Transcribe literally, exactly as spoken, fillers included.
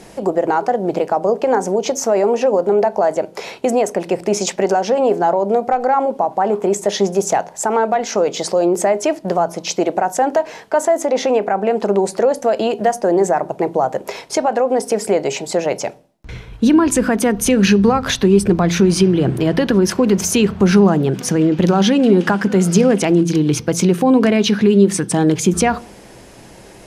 Губернатор Дмитрий Кобылкин озвучит в своем ежегодном докладе. Из нескольких тысяч предложений в народную программу попали триста шестьдесят. Самое большое число инициатив, двадцать четыре процента, касается решения проблем трудоустройства и достойной заработной платы. Все подробности в следующем сюжете. Ямальцы хотят тех же благ, что есть на Большой Земле. И от этого исходят все их пожелания. Своими предложениями, как это сделать, они делились по телефону горячих линий, в социальных сетях.